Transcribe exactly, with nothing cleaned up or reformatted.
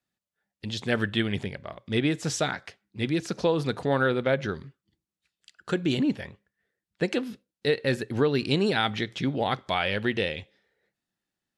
and just never do anything about. Maybe it's a sock. Maybe it's the clothes in the corner of the bedroom. Could be anything. Think of it as really any object you walk by every day